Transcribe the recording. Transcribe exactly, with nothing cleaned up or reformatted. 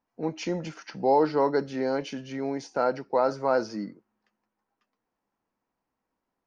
Um time de futebol joga diante de um estádio quase vazio.